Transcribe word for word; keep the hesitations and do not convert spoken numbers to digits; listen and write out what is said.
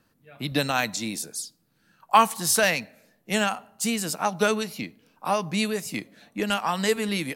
He denied Jesus. After saying, you know, Jesus, I'll go with you. I'll be with you. You know, I'll never leave you.